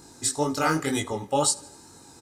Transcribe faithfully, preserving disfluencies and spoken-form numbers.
riscontra anche nei composti